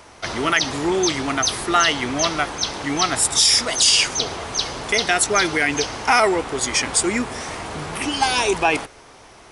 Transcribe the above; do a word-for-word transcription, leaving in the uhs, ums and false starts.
You want to grow, you want to fly, you want to you want to stretch forward. Okay, that's why we are in the arrow position. So you glide by